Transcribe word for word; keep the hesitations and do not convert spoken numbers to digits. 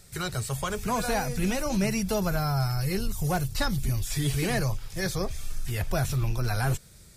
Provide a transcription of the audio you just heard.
que no alcanzó a jugar en primera. No, o sea, primero un mérito para él jugar Champions. Sí. Primero, eso. Y después hacerle un gol al arco.